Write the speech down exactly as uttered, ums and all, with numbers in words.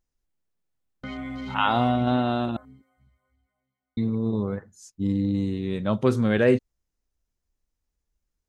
Ah, uy, sí, no, pues me hubiera dicho